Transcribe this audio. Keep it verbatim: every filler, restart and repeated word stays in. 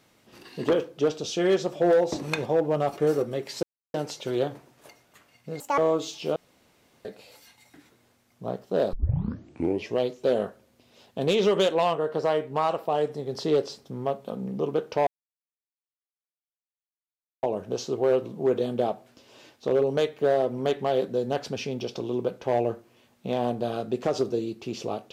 Just, just a series of holes. Let me hold one up here to make sense to you. This goes just like, like this. Goes right there. And these are a bit longer because I modified. You can see it's a little bit taller. This is where it would end up. So it'll make uh, make my the next machine just a little bit taller, and uh, because of the T-slot.